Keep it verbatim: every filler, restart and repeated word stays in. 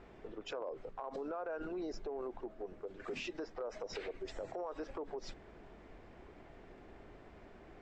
pentru cealaltă. Amânarea nu este un lucru bun, pentru că și despre asta se vorbește acum, despre o posibilitate